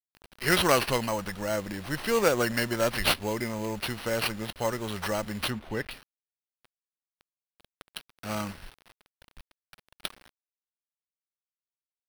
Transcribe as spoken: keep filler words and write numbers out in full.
here's what I was talking about with the gravity. If we feel that like maybe that's exploding a little too fast, like those particles are dropping too quick, um,